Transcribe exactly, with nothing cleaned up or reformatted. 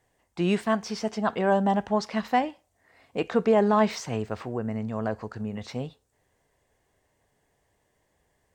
Do you fancy setting up your own menopause cafe? It could be a lifesaver for women in your local community.